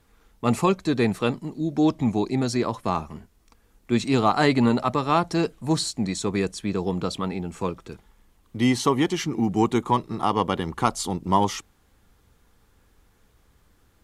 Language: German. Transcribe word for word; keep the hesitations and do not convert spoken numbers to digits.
Man folgte den fremden U-Booten, wo immer sie auch waren. Durch ihre eigenen Apparate wussten die Sowjets wiederum, dass man ihnen folgte. Die sowjetischen U-Boote konnten aber bei dem Katz und Maus